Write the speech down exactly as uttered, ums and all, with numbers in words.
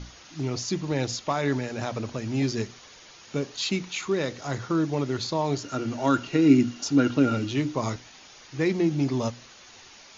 you know, Superman, Spider-Man happen to play music. But Cheap Trick, I heard one of their songs at an arcade, somebody playing on a jukebox. They made me love it.